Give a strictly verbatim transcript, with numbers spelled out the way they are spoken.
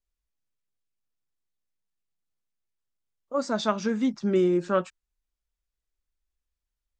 Oh, ça charge vite, mais enfin, tu